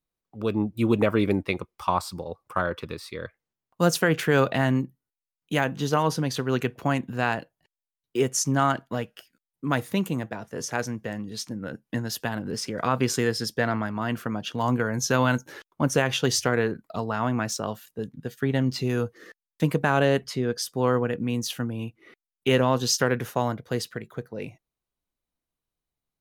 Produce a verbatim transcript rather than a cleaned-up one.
wouldn't you would never even think possible prior to this year. Well, that's very true. And yeah, Giselle also makes a really good point that it's not like my thinking about this hasn't been just in the in the span of this year. Obviously, this has been on my mind for much longer. And so when, once I actually started allowing myself the, the freedom to think about it, to explore what it means for me, it all just started to fall into place pretty quickly.